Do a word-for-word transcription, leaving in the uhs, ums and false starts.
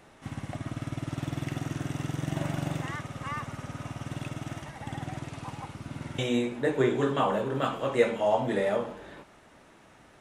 ได้คุยกับผู้รับเหมาแล้วผู้รับเหมาก็เตรียมพร้อมอยู่แล้ว